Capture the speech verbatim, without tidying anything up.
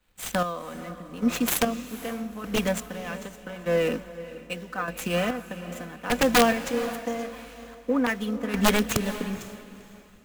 să ne gândim și să putem vorbi despre acest proiect de educație pentru sănătate, deoarece este una dintre direcțiile principale